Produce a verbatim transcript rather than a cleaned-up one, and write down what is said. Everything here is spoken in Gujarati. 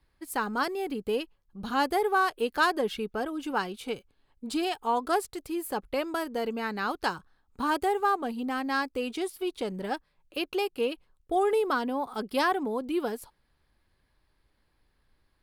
સામાન્ય રીતે ભાદરવા એકાદશી પર ઉજવાય છે, જે ઓગસ્ટથી સપ્ટેમ્બર દરમિયાન આવતા ભાદરવા મહિનાના તેજસ્વી ચંદ્ર એટલે કે પૂર્ણિમાનો અગિયારમો દિવસ